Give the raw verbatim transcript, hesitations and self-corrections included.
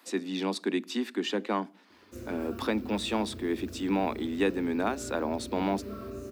Cette vigilance collective, que chacun euh, prenne conscience qu'effectivement il y a des menaces. Alors en ce moment,